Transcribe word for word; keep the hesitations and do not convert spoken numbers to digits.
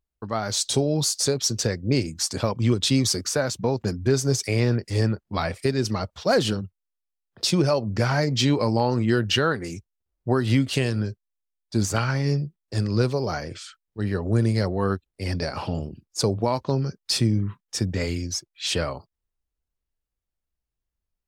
provides tools, tips, and techniques to help you achieve success both in business and in life. It is my pleasure to help guide you along your journey where you can design and live a life where you're winning at work and at home. So welcome to today's show.